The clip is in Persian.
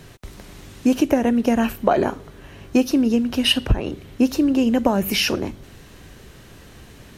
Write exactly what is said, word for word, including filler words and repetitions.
یکی داره میگه رفت بالا، یکی میگه میکشه پایین، یکی میگه اینا بازیشونه.